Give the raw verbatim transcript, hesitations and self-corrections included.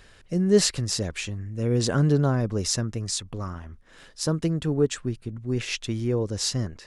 In this conception there is undeniably something sublime, something to which we could wish to yield assent.